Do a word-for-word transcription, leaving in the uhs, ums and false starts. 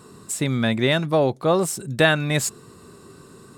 Simmergren vocals, Dennis